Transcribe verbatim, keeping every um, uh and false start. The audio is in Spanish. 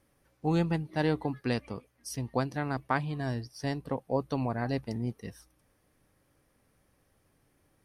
Un inventario completo se encuentra en la página del Centro Otto Morales Benítez.